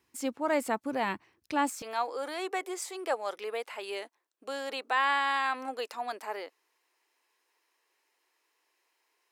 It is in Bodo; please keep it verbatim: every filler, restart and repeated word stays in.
माखासे फरायसाफोरा क्लास सिङाव ओरैबादि सुइंगाम अरग्लिबाय थायो, बोरैबा मुगैथाव मोनथारो!